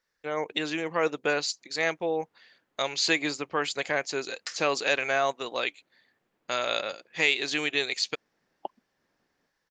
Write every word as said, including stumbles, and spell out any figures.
You know, Izumi probably the best example. Um, Sig is the person that kind of says tells Ed and Al that like, uh, hey, Izumi didn't expect